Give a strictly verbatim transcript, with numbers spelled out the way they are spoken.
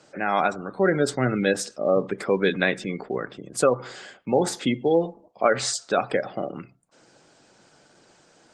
now as I'm recording this, we're in the midst of the COVID nineteen quarantine. So most people are stuck at home.